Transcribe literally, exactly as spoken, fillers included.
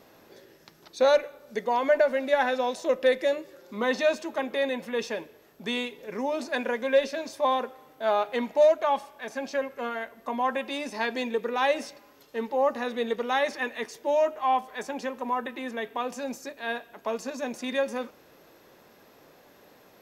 Sir, the Government of India has also taken measures to contain inflation. The rules and regulations for uh, import of essential uh, commodities have been liberalized. Import has been liberalized, and export of essential commodities like pulses, uh, pulses and cereals have